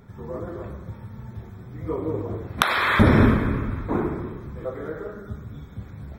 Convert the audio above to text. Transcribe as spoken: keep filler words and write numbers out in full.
You go, go.